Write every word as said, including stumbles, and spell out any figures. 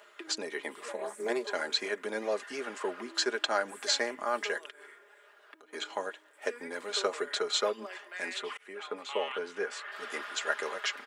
fascinated him before. Many times he had been in love even for weeks at a time with the same object. But his heart had never suffered so sudden and so fierce an assault as this within his recollection.